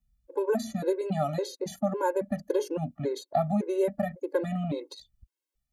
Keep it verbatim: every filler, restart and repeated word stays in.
La població de Vinyoles és formada per tres nuclis, avui dia pràcticament units.